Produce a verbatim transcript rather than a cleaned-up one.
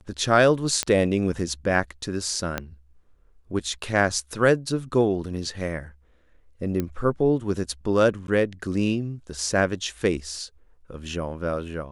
The child was standing with his back to the sun, which cast threads of gold in his hair, and empurpled with its blood-red gleam the savage face of Jean Valjean.